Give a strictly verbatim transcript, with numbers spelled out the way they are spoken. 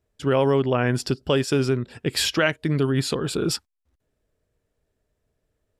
railroad lines to places and extracting the resources.